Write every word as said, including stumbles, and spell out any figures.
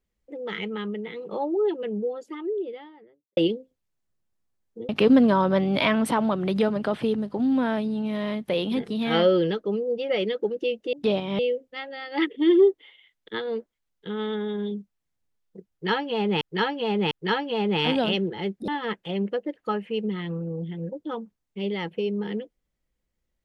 thương mại mà mình ăn uống, mình mua sắm gì đó tiện. Kiểu mình ngồi mình ăn xong rồi mình đi vô mình coi phim mình cũng uh, tiện hết chị ha. Ừ, nó cũng với lại nó cũng chiêu chiêu. Dạ. Đó, đó, đó. Ừ. À, nói nghe nè, nói nghe nè, nói nghe nè, em em có thích coi phim Hàn Hàn Quốc không? Hay là phim nước